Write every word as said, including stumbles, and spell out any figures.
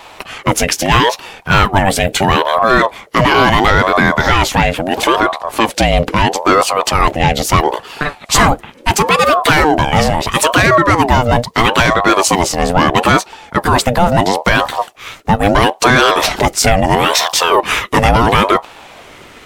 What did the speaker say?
At sixty-eight, uh, Rosie Turan, and on and on, the hash rate will be three hundred fifteen points, and she retired at the age of seventy. So, it's a bit of a gamble, isn't it? It's a gamble by the government, and a gamble by the citizen as well, because, of course, the government is betting that we might die a bit sooner than later too, and they won't end up